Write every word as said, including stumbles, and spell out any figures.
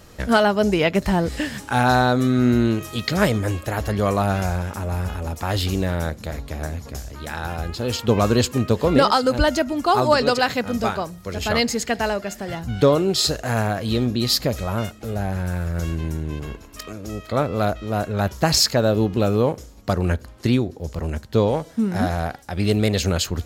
Hola, bon dia, què tal? Um, I clar, hem entrat allò a la, a la, a la pàgina que, que, que ja... És dobladores punt com? No, el doblatge punt com o el doblaje punt com, ah, pues depenent si és català o castellà. Doncs uh, hi hem vist que, clar, la, clar la, la, la tasca de doblador per una actriu o per un actor, mm-hmm. eh, evidentment és una sortida